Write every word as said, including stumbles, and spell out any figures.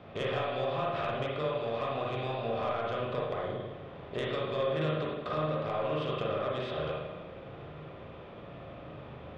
ଏହା ମହାଧାର୍ମିକ ମହାମହିମ ମହାରାଜଙ୍କ ପାଇଁ ଏକ ଗଭୀର ଦୁଃଖ ତଥା ଅନୁଶୋଚନାର ବିଷୟ।